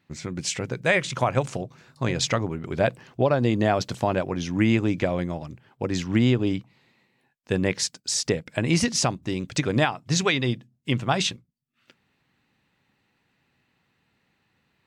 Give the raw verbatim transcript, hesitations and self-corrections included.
It's a bit straight. They're actually quite helpful. Oh, yeah, I struggled a bit with that. What I need now is to find out what is really going on, what is really the next step. And is it something particular? Now, this is where you need information.